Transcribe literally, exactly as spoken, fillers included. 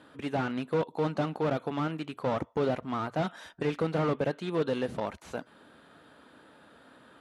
britannico conta ancora comandi di corpo d'armata per il controllo operativo delle forze.